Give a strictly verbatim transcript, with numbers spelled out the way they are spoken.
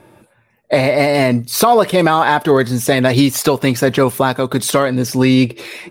And Saleh came out afterwards and saying that he still thinks that Joe Flacco could start in this league.